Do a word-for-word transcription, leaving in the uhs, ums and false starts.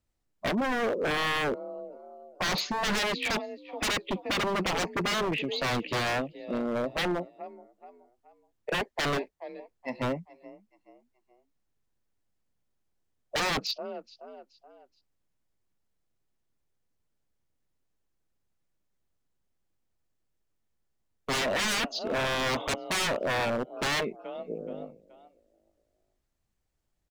Ama e, aslında hani çok tereddütlerimle de haklı değilmişim sanki ya. E, ama evet hani hı hı. Evet. Evet. Evet. Evet. E, evet. E, hatta e, Kaan, e,